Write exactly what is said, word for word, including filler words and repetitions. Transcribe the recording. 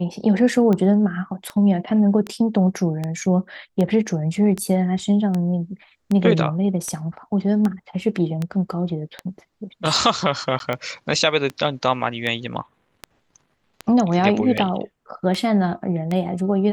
有些时候我觉得马好聪明啊，它能够听懂主人说，也不是主人，就是骑在它身上的那个那个对的。人类的想法。我觉得马才是比人更高级的存在。有些时候那下辈子让你当马，你愿意吗？那我肯定不要遇到愿意。和善的人类啊，如果遇